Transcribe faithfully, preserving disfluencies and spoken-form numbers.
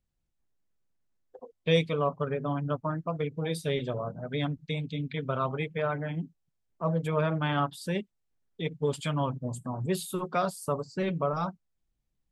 ठीक है, लॉक कर देता हूँ। इंद्रा पॉइंट का बिल्कुल ही सही जवाब है। अभी हम तीन तीन की बराबरी पे आ गए हैं। अब जो है मैं आपसे एक क्वेश्चन और पूछता हूँ। विश्व का सबसे बड़ा